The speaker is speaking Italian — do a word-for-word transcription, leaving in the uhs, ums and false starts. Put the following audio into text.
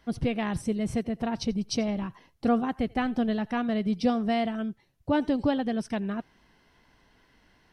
Non spiegarsi le sette tracce di cera trovate tanto nella camera di John Vehrehan quanto in quella dello scannato.